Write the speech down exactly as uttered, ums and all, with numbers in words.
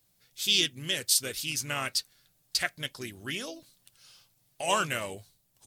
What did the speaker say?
he admits that he's not technically real. Arno,